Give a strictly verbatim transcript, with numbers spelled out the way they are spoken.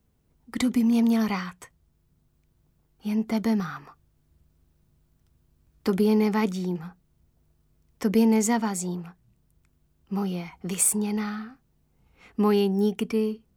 Kdo by mě měl rád? Jen tebe mám. Tobě nevadím, tobě nezavazím. Moje vysněná, moje nikdy